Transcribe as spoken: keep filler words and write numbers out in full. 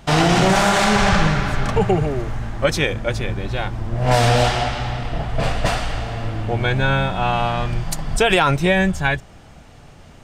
哦，而且而且，等一下，我们呢，呃，这两天才